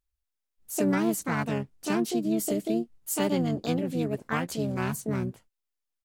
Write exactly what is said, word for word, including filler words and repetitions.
Sumayya's father, Jamshid Yousufi, said in an interview with R T last month.